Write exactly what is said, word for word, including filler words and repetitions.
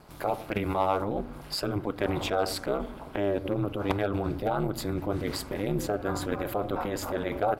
ca primarul să-l împuternicească pe domnul Dorinel Munteanu, ținând cont de experiența dânsului, de faptul că este legat